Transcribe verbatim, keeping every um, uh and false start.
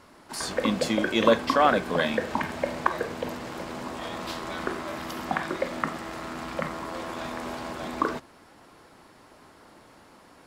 into electronic rain.